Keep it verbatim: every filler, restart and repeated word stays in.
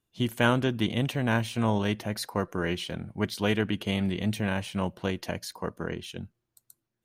He founded the International Latex Corporation, which later became the International Playtex Corporation.